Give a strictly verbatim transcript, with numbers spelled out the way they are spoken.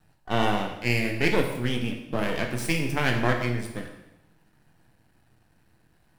Uh, and they go three deep, but at the same time, Mark Andrews been